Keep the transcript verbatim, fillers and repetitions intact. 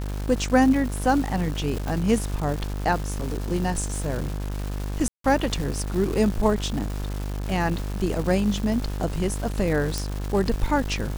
which rendered some energy on his part absolutely necessary. His creditors grew importunate, and the arrangement of his affairs or departure